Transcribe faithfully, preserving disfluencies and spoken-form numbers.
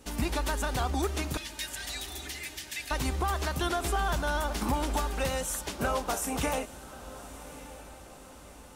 nikakaza na buti kajipata tena sana. Mungu bless, naomba singe